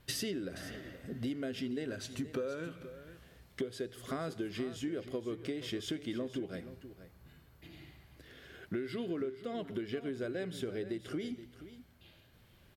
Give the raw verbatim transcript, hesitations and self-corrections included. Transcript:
Difficile d'imaginer la stupeur que cette phrase de Jésus a provoquée chez ceux qui l'entouraient. Le jour où le temple de Jérusalem serait détruit,